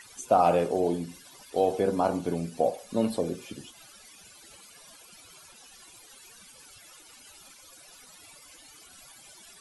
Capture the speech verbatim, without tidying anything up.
stare o, o fermarmi per un po'. Non so se ci riuscirò.